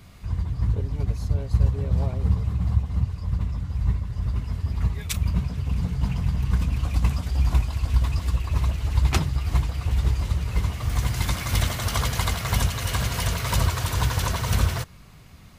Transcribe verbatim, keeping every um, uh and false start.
Pergunta se essa areia vai.